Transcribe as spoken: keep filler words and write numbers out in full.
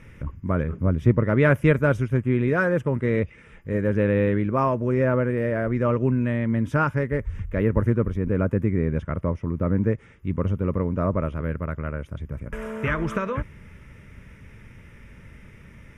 Vale, vale, sí, porque había ciertas susceptibilidades con que eh, desde Bilbao pudiera haber eh, habido algún eh, mensaje que, que ayer, por cierto, el presidente del Athletic descartó absolutamente, y por eso te lo preguntaba, para saber, para aclarar esta situación. ¿Te ha gustado?